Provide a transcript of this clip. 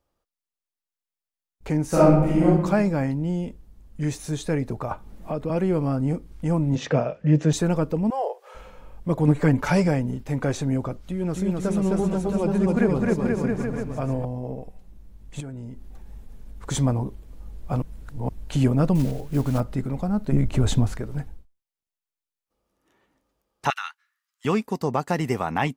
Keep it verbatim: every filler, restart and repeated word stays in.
県産品を海外に輸出したりとか、あとあるいはまあ日本にしか流通してなかったものを、まあ、この機会に海外に展開してみようかっていうようなそういうことが出てくればあの非常に福島のあの企業なども良くなっていくのかなという気はしますけどね。ただ良いことばかりではない